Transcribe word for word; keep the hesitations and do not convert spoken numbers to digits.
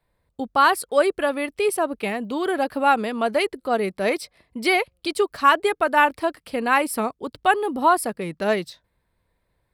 उपास ओहि प्रवृत्तिसबकेँ दूर रखबामे मदति करैत अछि जे किछु खाद्य पदार्थक खयनायसँ उत्पन्न भऽ सकैत अछि।